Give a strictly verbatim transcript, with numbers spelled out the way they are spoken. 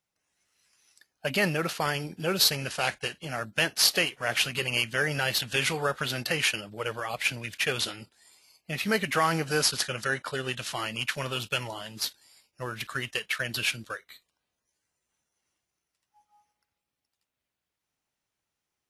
Again, notifying, noticing the fact that in our bent state, we're actually getting a very nice visual representation of whatever option we've chosen. And if you make a drawing of this, it's going to very clearly define each one of those bend lines in order to create that transition break.